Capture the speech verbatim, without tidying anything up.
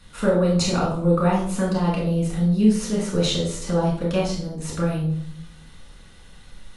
for a winter of regrets and agonies and useless wishes till I forget him in the spring.